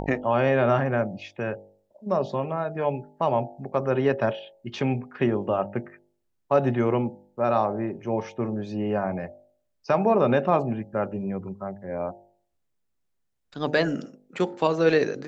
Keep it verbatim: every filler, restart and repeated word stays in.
Aynen aynen işte. Ondan sonra diyorum tamam bu kadarı yeter. İçim kıyıldı artık. Hadi diyorum ver abi coştur müziği yani. Sen bu arada ne tarz müzikler dinliyordun kanka ya? Kanka ben çok fazla öyle